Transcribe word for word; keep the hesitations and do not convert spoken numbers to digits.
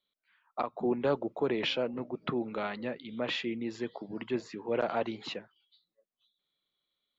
akunda gukoresha no gutunganya imashini ze ku buryo zihora ari nshya